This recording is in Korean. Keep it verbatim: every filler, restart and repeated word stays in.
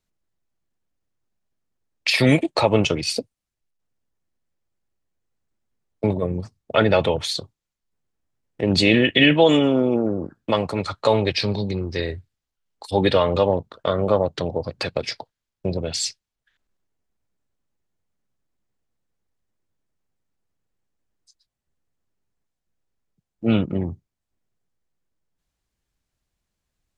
중국 가본 적 있어? 중국 안 가? 아니, 나도 없어. 왠지 일, 일본만큼 가까운 게 중국인데, 거기도 안 가봤, 안 가봤던 것 같아가지고, 궁금했어. 응, 응.